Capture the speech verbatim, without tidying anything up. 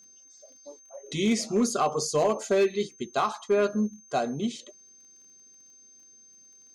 Dies muss aber sorgfältig bedacht werden, da nicht